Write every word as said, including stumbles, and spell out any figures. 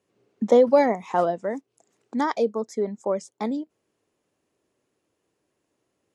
They were, however, not able to enforce any